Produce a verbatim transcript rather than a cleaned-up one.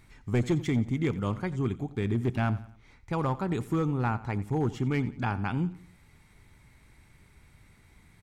Về chương trình thí điểm đón khách du lịch quốc tế đến Việt Nam, theo đó các địa phương là Thành phố Hồ Chí Minh, Đà Nẵng,